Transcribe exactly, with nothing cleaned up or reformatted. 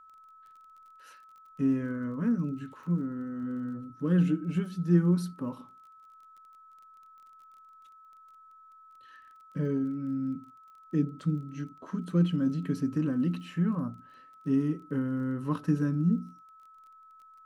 Et euh, ouais, donc du coup, euh, ouais, jeux, jeux vidéo, sport. Euh, et donc du coup, toi, tu m'as dit que c'était la lecture et euh, voir tes amis.